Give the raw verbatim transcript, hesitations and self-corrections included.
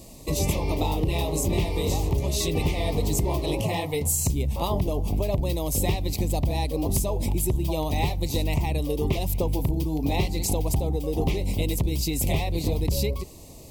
Talk about now is marriage. Pushing the carriage and sparkling carrots. Yeah, I don't know, but I went on savage cause I bag them up so easily on average. And I had a little leftover voodoo magic, so I stirred a little bit and this bitch is cabbage. Yo, the chick